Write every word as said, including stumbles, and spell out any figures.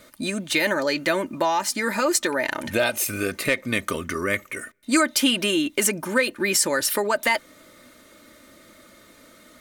You generally don't boss your host around. That's the technical director. Your T D is a great resource for what that